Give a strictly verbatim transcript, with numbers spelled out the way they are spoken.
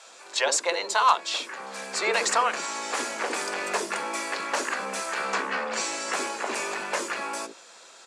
Just get in touch. See you next time.